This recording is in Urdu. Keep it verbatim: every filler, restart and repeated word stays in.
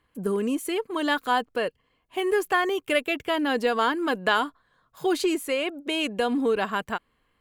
دھونی سے ملاقات پر ہندوستانی کرکٹ کا نوجوان مداح خوشی سے بے دم ہو رہا تھا۔